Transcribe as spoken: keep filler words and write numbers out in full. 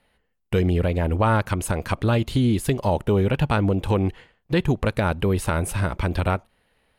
โดยมีรายงานว่าคำสั่งขับไล่ที่ซึ่งออกโดยรัฐบาลมณฑลได้ถูกประกาศโดยศาลสหพันธรัฐ